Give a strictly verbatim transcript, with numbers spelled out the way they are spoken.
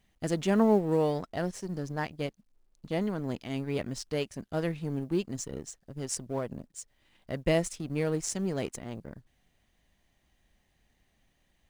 As a general rule, Edison does not get genuinely angry at mistakes and other human weaknesses of his subordinates. At best, he merely simulates anger.